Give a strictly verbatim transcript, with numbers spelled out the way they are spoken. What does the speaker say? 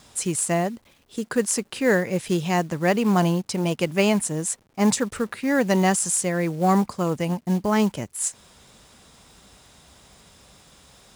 he said, he could secure if he had the ready money to make advances and to procure the necessary warm clothing and blankets.